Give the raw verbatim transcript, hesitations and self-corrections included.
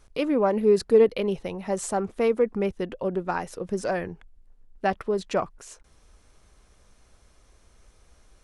Everyone who is good at anything has some favorite method or device of his own. That was Jock's.